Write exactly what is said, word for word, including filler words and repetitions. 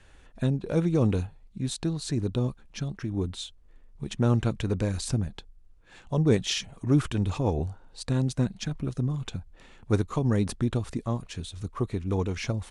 And over yonder you still see the dark Chantry woods, which mount up to the bare summit, on which, roofed and whole, stands that chapel of the Martyr, where the comrades beat off the archers of the crooked Lord of Shalford.